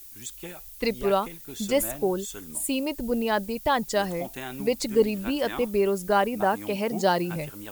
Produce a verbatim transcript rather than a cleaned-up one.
ਤ੍ਰਿਪੁਰਾ, ਜਿਸ ਕੋਲ ਸੀਮਿਤ ਬੁਨਿਆਦੀ ਢਾਂਚਾ ਹੈ, ਵਿੱਚ ਗਰੀਬੀ ਅਤੇ ਬੇਰੁਜ਼ਗਾਰੀ ਦਾ ਕਹਿਰ ਜਾਰੀ ਹੈ।